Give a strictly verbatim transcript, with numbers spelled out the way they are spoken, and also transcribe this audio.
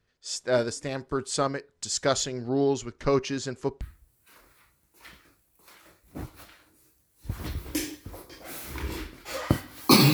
uh, the Stanford Summit, discussing rules with coaches and football.